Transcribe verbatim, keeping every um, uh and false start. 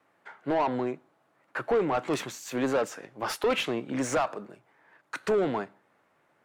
Ну а мы? К какой мы относимся цивилизации? Восточной или западной? Кто мы?